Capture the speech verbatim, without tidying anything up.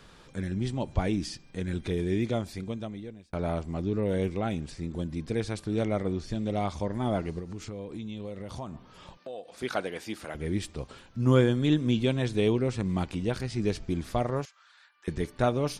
en el mismo país en el que dedican cincuenta millones a las Maduro Airlines, cincuenta y tres a estudiar la reducción de la jornada que propuso Íñigo Errejón, o, fíjate qué cifra que he visto, nueve mil millones de euros en maquillajes y despilfarros detectados